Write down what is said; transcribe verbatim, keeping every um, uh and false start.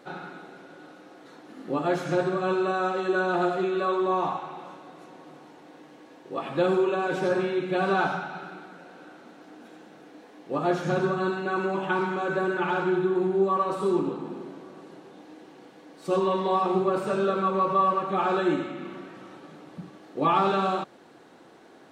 وأشهد أن لا إله إلا الله وحده لا شريك له وأشهد أن محمدًا عبده ورسوله صلى الله وسلم وبارك عليه وعلى